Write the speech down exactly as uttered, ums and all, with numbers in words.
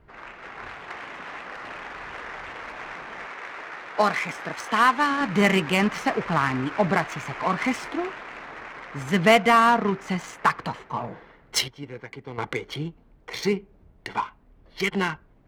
Orchestr vstává, dirigent se uklání, obrací se k orchestru, zvedá ruce s taktovkou. Cítíte taky to napětí? Tři, dva, jedna.